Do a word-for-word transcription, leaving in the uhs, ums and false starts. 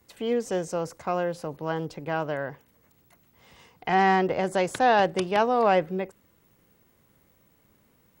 fuses, those colors will blend together. And as I said, the yellow I've mixed